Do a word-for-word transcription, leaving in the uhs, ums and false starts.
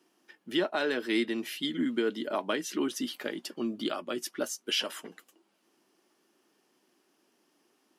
Wir alle reden viel über die Arbeitslosigkeit und die Arbeitsplatzbeschaffung.